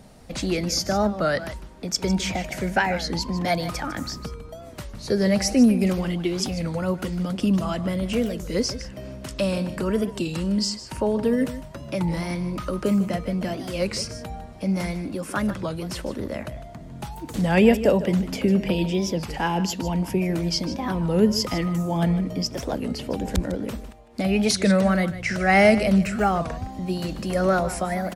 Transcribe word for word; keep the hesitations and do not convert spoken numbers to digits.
install, but it's been checked for viruses many times. So the next thing you're going to want to do is you're going to want to open Monkey Mod Manager like this, and go to the games folder, and then open beppin dot e x, and then you'll find the plugins folder there. Now you have to open two pages of tabs, one for your recent downloads, and one is the plugins folder from earlier. Now you're just going to want to drag and drop the D L L file